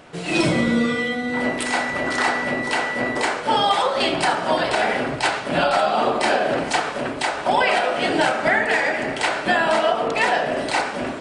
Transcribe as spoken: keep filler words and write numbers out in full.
Hole in the boiler, no good. Oil in the burner, no good.